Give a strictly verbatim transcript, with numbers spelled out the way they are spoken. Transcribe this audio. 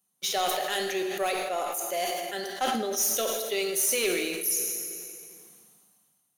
After Andrew Breitbart's death, and Hudnall stopped doing the series.